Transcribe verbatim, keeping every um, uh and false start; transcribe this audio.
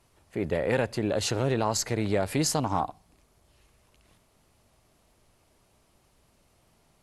في دائرة الأشغال العسكرية في صنعاء.